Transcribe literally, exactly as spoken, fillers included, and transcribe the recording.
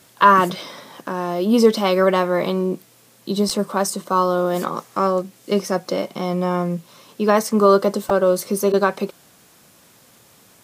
add a user tag or whatever, and you just request to follow, and I'll, I'll accept it. And um, you guys can go look at the photos because they got picked